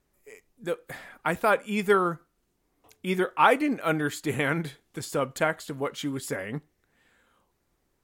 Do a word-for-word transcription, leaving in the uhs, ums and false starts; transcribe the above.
the I thought either either I didn't understand the subtext of what she was saying,